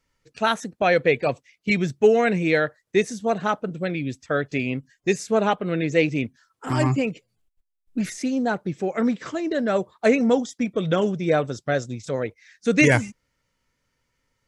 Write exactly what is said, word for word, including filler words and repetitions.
classic biopic of he was born here. This is what happened when he was thirteen. This is what happened when he was eighteen. And uh-huh. I think we've seen that before. And we kind of know, I think most people know the Elvis Presley story. So this yeah. is